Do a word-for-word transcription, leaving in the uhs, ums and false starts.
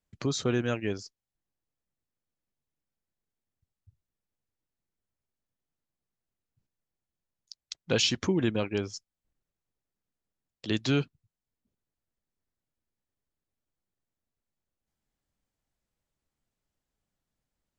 Pot soit les merguez. La chipot ou les merguez? Les deux.